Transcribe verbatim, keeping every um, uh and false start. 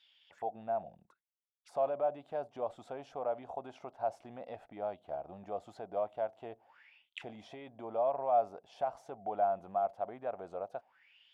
فوق نموند. سال بعد یکی از جاسوسای شوروی خودش رو تسلیم اف بی آی کرد. اون جاسوس ادعا کرد که کلیشه دلار رو از شخص بلند مرتبه‌ای در وزارت